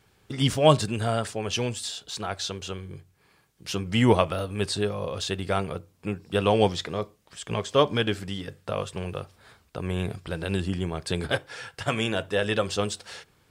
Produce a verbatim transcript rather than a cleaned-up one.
I forhold til den her formationssnak, som, som, som vi jo har været med til at, at sætte i gang, og nu, jeg lover, at vi skal nok, vi skal nok stoppe med det, fordi at der er også nogen, der, der mener, blandt andet Hiljemark, tænker jeg, der mener, at det er lidt omsonst.